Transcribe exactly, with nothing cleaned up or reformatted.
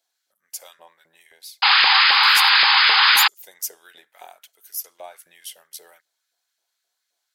and turn on the news. At this point, you realise that things are really bad because the live newsrooms are empty.